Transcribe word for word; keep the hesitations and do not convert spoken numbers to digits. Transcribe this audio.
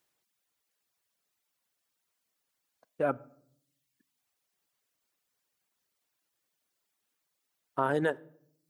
Ya aynen.